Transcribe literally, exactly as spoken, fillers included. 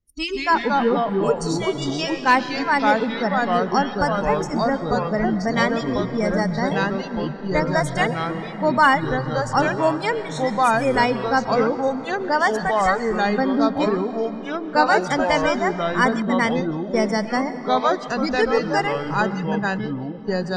Steel का उपयोग उच्च श्रेणी के काटने वाले उपकरण और पत्थर छिद्रक उपकरण बनाने में किया जाता है। टंगस्टन, कोबाल्ट और क्रोमियम स्टेलाइट का प्रयोग कवच पट्टा, बंदूकें, कवच अंतर्वेधक आदि बनाने में किया जाता है। विद्युत उपकरण आदि बनाने में किया जाता है।